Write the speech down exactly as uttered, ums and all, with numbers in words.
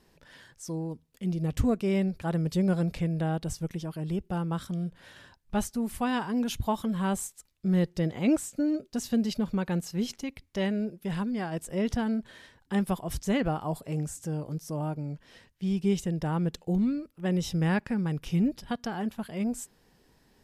So in die Natur gehen, gerade mit jüngeren Kindern, das wirklich auch erlebbar machen. Was du vorher angesprochen hast mit den Ängsten, das finde ich nochmal ganz wichtig, denn wir haben ja als Eltern einfach oft selber auch Ängste und Sorgen. Wie gehe ich denn damit um, wenn ich merke, mein Kind hat da einfach Ängste?